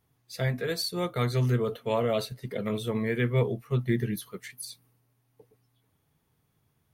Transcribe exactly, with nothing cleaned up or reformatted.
საინტერესოა, გაგრძელდება თუ არა ასეთი კანონზომიერება უფრო დიდ რიცხვებშიც.